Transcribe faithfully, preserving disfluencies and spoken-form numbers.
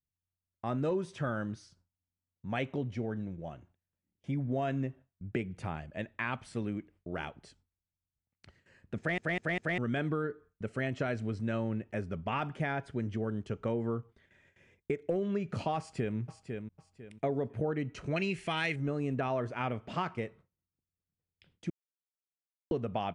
On those terms, Michael Jordan won. He won big time, an absolute rout. The Fran, Fran, Fran, Fran, remember, the franchise was known as the Bobcats when Jordan took over. It only cost him, cost him, cost him a reported twenty-five million dollars out of pocket to the Bob